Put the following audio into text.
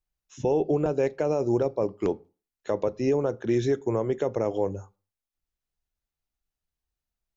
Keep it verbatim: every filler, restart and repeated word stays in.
Fou una dècada dura pel club, que patia una crisi econòmica pregona.